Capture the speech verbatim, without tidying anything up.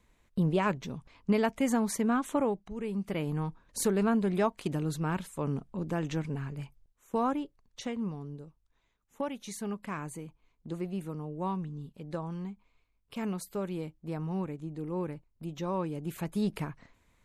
In viaggio, nell'attesa a un semaforo oppure in treno, sollevando gli occhi dallo smartphone o dal giornale. Fuori c'è il mondo. Fuori ci sono case dove vivono uomini e donne che hanno storie di amore, di dolore, di gioia, di fatica,